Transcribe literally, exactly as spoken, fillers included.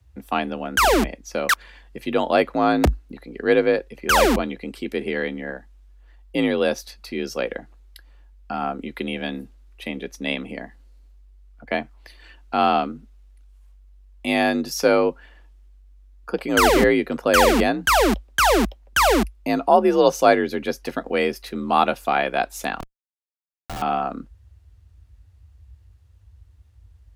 and find the ones that you made. So if you don't like one, you can get rid of it. If you like one, you can keep it here in your in your list to use later. Um, you can even change its name here. Okay, um, and so clicking over here, you can play it again. And all these little sliders are just different ways to modify that sound. Um,